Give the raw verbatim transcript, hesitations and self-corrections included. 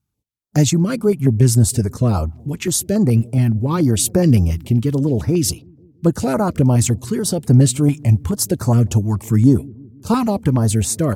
As you migrate your business to the cloud, what you're spending and why you're spending it can get a little hazy. But Cloud Optimizer clears up the mystery and puts the cloud to work for you. Cloud Optimizer starts